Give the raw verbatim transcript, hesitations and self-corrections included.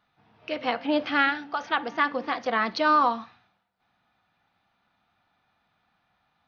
Cái phèo khi tha có sắp để xa của xạ chả cho